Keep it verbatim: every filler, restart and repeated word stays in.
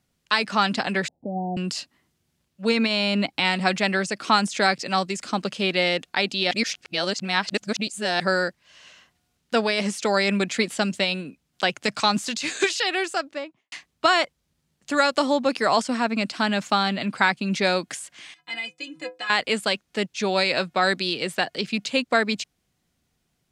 icon to understand women and how gender is a construct and all these complicated ideas. Her, the way a historian would treat something like the Constitution or something. But throughout the whole book, you're also having a ton of fun and cracking jokes. And I think that that is like the joy of Barbie, is that if you take Barbie